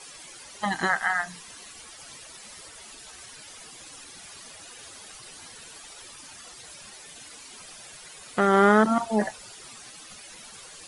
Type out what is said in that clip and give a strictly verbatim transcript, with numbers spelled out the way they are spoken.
อ่าอ่าอ่าอ่า